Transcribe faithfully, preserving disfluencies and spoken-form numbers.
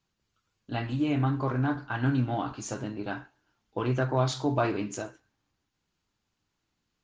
Langile emankorrenak anonimoak izaten dira, horietako asko bai behintzat.